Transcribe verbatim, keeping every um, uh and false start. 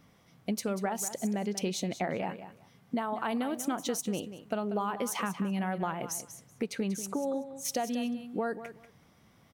into a rest and meditation area. Now, I know it's not just me, but a lot is happening in our lives between school, studying, work.